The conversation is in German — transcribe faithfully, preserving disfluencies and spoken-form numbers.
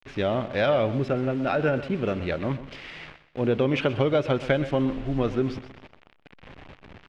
Ja, ja, muss halt eine Alternative dann her, ne? Und der Domi schreibt, Holger ist halt Fan von Homer Simpson.